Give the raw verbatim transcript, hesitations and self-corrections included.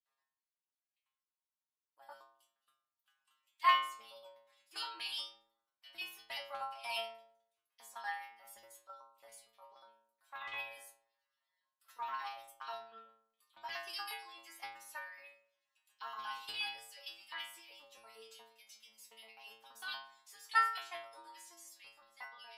Well, text me. You and me. A piece of bedrock, eh? It's not that sensible. That's your problem. Cries. Cries. Um, but I think I'm going to leave this episode uh, here. So if you guys did enjoy it, don't forget to give this video a thumbs up. Subscribe to my channel. All the listeners this week, comment down below.